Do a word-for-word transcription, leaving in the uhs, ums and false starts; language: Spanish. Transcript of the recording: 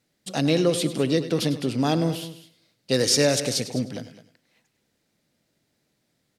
anhelos y proyectos en tus manos que deseas que se cumplan.